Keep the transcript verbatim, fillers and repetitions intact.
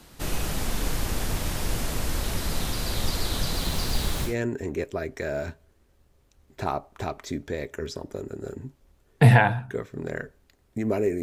Again and get like a top top two pick or something, and then yeah, go from there. You might even